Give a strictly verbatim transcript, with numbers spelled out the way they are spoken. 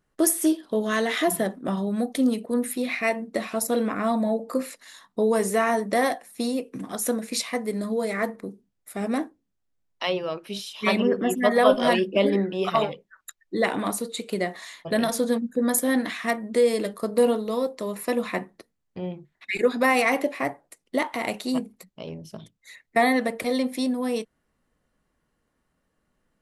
بصي، هو على حسب، ما هو ممكن يكون في حد حصل معاه موقف، هو الزعل ده في اصلا ما فيش حد ان هو يعاتبه، فاهمة؟ ايوه، مفيش يعني حد مثلا لو يفضفض او هنقول، يتكلم بيها او يعني. لا ما اقصدش كده، اللي انا اقصده ممكن مثلا حد لا قدر الله توفى له حد، امم. هيروح بقى يعاتب حد؟ لا اكيد. ايوه صح. فانا اللي بتكلم فيه ان هو